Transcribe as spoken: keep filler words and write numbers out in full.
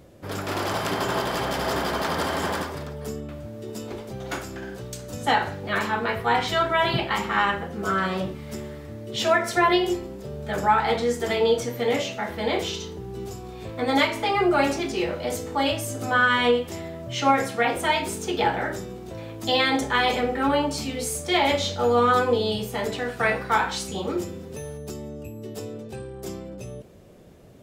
So now I have my fly shield ready, I have my shorts ready, the raw edges that I need to finish are finished. And the next thing I'm going to do is place my shorts right sides together, and I am going to stitch along the center front crotch seam.